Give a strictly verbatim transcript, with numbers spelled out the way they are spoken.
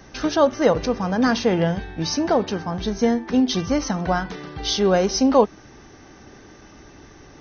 出售自有住房的纳税人与新购住房之间应直接相关，须为新购